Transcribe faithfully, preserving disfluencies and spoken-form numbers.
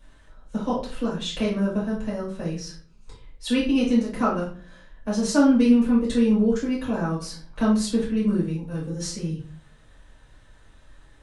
The hot flush came over her pale face, sweeping it into colour as a sunbeam from between watery clouds comes swiftly moving over the sea.